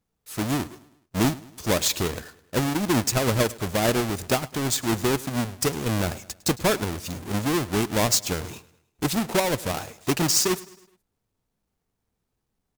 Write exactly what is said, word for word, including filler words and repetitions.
For you, meet PlushCare, a leading telehealth provider with doctors who are there for you day and night to partner with you in your weight loss journey. If you qualify, they can safely